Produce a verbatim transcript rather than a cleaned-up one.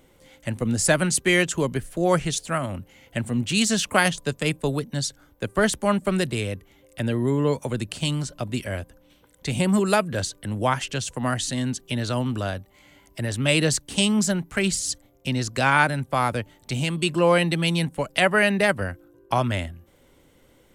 and from the seven spirits who are before his throne, and from Jesus Christ, the faithful witness, the firstborn from the dead, and the ruler over the kings of the earth. To him who loved us and washed us from our sins in his own blood, and has made us kings and priests in his God and Father, to him be glory and dominion forever and ever. Amen.